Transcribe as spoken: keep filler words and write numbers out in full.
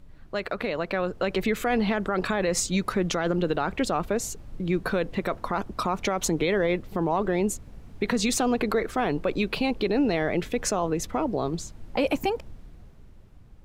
Like, okay, like I was, like if your friend had bronchitis, you could drive them to the doctor's office. You could pick up cough drops and Gatorade from Walgreens because you sound like a great friend, but you can't get in there and fix all these problems. I, I think